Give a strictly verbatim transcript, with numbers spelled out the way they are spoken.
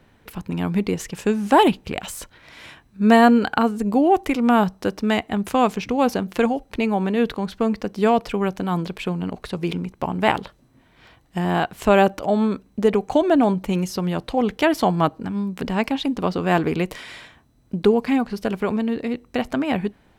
uppfattningar om hur det ska förverkligas. Men att gå till mötet med en förförståelse, en förhoppning om en utgångspunkt att jag tror att den andra personen också vill mitt barn väl. Eh, för att om det då kommer någonting som jag tolkar som att nej, det här kanske inte var så välvilligt, då kan jag också ställa frågan, men nu, berätta mer. Hur,